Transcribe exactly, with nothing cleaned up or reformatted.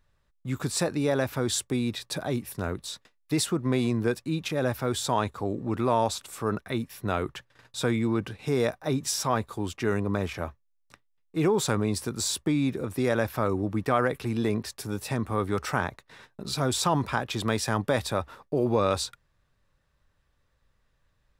you could set the L F O speed to eighth notes. This would mean that each L F O cycle would last for an eighth note, so you would hear eight cycles during a measure. It also means that the speed of the L F O will be directly linked to the tempo of your track, so some patches may sound better or worse